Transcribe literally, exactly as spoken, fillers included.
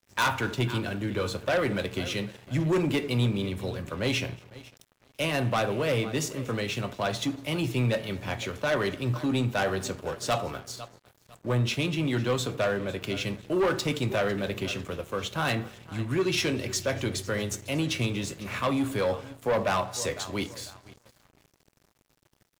after taking a new dose of thyroid medication, you wouldn't get any meaningful information. And by the way, this information applies to anything that impacts your thyroid, including thyroid support supplements. When changing your dose of thyroid medication or taking thyroid medication for the first time, you really shouldn't expect to experience any changes in how you feel for about six weeks.